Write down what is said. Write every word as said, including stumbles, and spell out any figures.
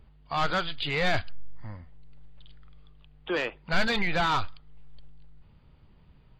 啊，他是劫，嗯。对。男的女的？